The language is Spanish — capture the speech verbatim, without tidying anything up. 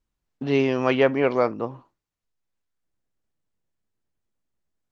de Miami a Orlando.